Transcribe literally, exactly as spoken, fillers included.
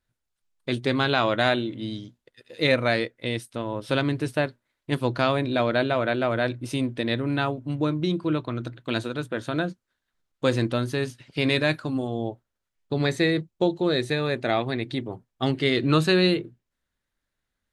el tema laboral y erra e- esto, solamente estar enfocado en laboral, laboral, laboral y sin tener una, un buen vínculo con otra- con las otras personas, pues entonces genera como, como ese poco deseo de trabajo en equipo. Aunque no se ve